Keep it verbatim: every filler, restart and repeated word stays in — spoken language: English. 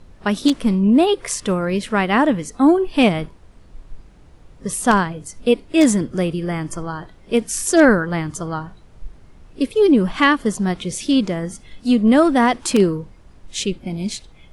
Why, he can make stories right out of his own head. Besides, it isn't Lady Lancelot, it's Sir Lancelot. If you knew half as much as he does, you'd know that too, she finished,